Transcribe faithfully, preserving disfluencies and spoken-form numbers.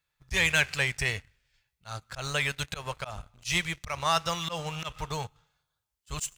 బుద్ధి అయినట్లయితే నా కళ్ళ ఎదుట ఒక జీవి ప్రమాదంలో ఉన్నప్పుడు చూస్తూ